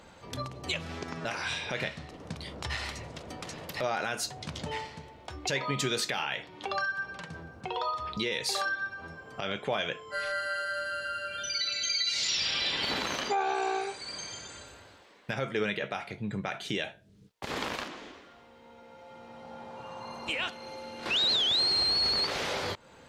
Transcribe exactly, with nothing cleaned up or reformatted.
Yep. Ah, okay. Alright, lads. Take me to the sky. Yes. I've acquired it. Now hopefully when I get back I can come back here. Yeah.